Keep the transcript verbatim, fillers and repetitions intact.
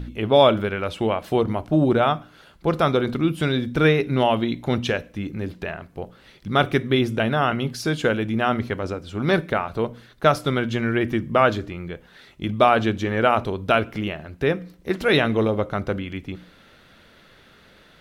evolvere la sua forma pura, portando all'introduzione di tre nuovi concetti nel tempo: il Market-Based Dynamics, cioè le dinamiche basate sul mercato, Customer Generated Budgeting, il budget generato dal cliente, e il Triangle of Accountability.